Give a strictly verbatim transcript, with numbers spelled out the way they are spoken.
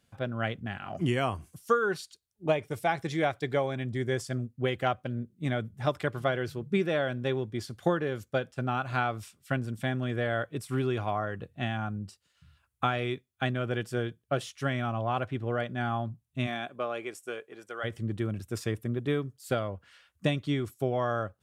happen right now. Yeah. First, like the fact that you have to go in and do this and wake up and, you know, healthcare providers will be there and they will be supportive, but to not have friends and family there, it's really hard. And I I know that it's a, a strain on a lot of people right now, and but like it's the it is the right thing to do and it's the safe thing to do. So thank you for